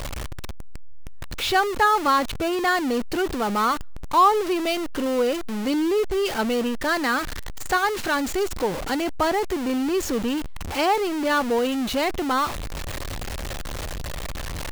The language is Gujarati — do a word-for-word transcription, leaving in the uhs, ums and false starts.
ક્ષમતા વાજપેયીના નેતૃત્વમાં ઓલ વિમેન ક્રૂએ દિલ્હીથી અમેરિકાના સાન ફ્રાન્સિસ્કો અને પરત દિલ્હી સુધી એર ઇન્ડિયા બોઇંગ જેટમાં